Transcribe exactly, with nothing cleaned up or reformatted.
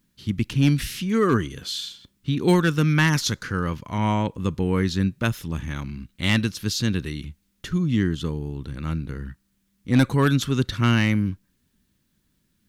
He became furious. He ordered the massacre of all the boys in Bethlehem and its vicinity, two years old and under, in accordance with the time